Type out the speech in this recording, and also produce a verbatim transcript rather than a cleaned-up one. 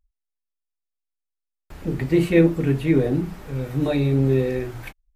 Gdy się urodziłem, w moim